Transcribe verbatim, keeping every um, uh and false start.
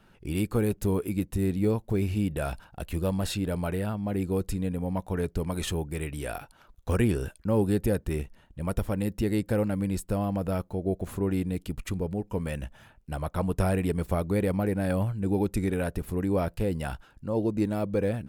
iria ikoretwo igĩtĩrio kwa ihinda, akiuga macira marĩa marĩ igoti-inĩ nĩmo makoretwo magĩcũngĩrĩria. Korir no ugĩte atĩ nĩ matabanĩtie gĩikaro na minista wa mathako gũkũ bũrũri-inĩ Kipchumba Murkomen na makamũtarĩria mĩbango ĩrĩa marĩ nayo nĩguo gũtigĩrĩra atĩ bũrũri wa Kenya no gũthiĩ na mbere